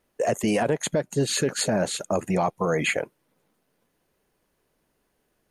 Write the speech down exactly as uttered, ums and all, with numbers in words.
at the unexpected success of the operation.